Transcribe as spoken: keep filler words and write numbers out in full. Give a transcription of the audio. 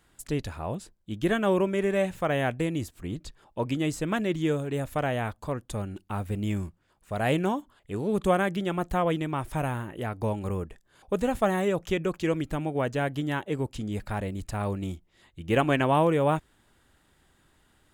State House, ingira na urumirire bara ya Dennis Street o nginya icemanirio ria bara ya Colton Avenue. Bara ino igugutwara nginya matawa-ini ma bara ya Ngong Road. Uthira bara iyo kindu kilomita mugwanja nginya igukinyie Karen Town. Ingira mwena wa urio wa